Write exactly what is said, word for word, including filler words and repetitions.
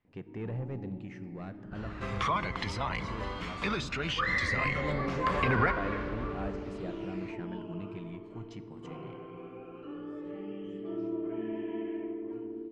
के तेरहवें दिन की शुरुआत अलग प्रोडक्ट डिजाइन, इलस्ट्रेशन डिजाइन, आज इस यात्रा में शामिल होने के लिए कोच्चि पहुंचेंगे।